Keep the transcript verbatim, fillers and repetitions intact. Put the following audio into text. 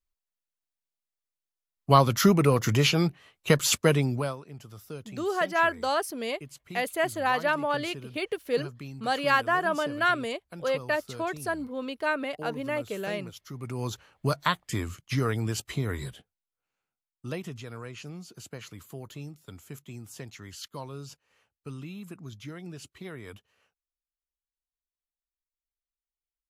While the troubadour tradition kept spreading well into the thirteenth दो हज़ार दस में एस एस राजामौलीक हिट फिल्म मर्यादा रमन्ना में ओ एकटा छोट सन भूमिका में अभिनय केलनि. Troubadours were active during this period. Later generations, especially fourteenth and fifteenth century scholars, believe it was during this period